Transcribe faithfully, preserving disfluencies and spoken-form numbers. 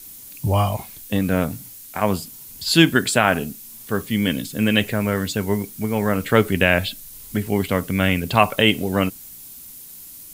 Wow. And uh, I was super excited for a few minutes. And then they come over and said, we're, we're going to run a trophy dash before we start the main. The top eight will run